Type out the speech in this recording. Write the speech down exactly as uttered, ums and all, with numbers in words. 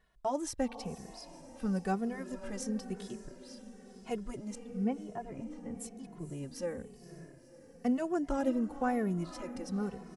All the spectators, from the governor of the prison to the keepers, had witnessed many other incidents equally absurd, and no one thought of inquiring the detective's motive.